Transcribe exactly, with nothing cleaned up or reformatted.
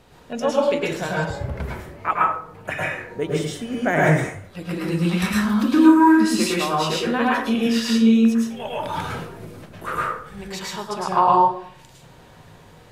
Het was wel pittig. Beetje spierpijn. Lekker de linkerhand door. De zuster al chocolaatje ingeslikt. Ik zag het er al.